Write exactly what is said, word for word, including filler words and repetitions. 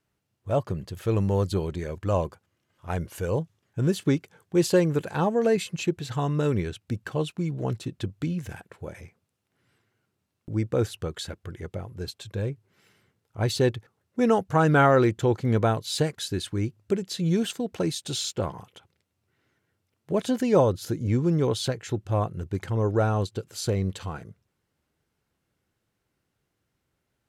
Welcome to Phil and Maud's audio blog. I'm Phil, and this week we're saying that our relationship is harmonious because we want it to be that way. We both spoke separately about this today. I said, we're not primarily talking about sex this week, but it's a useful place to start. What are the odds that you and your sexual partner become aroused at the same time?